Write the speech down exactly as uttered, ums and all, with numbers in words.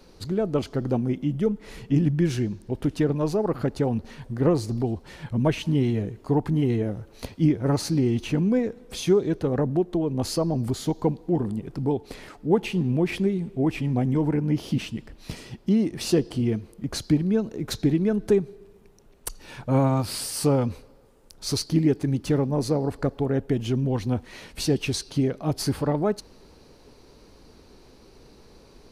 взгляд, даже когда мы идем или бежим. Вот у тираннозавра, хотя он гораздо был мощнее, крупнее и рослее, чем мы, все это работало на самом высоком уровне. Это был очень мощный, очень маневренный хищник. И всякие эксперимент, эксперименты э, с... со скелетами тираннозавров, которые, опять же, можно всячески оцифровать.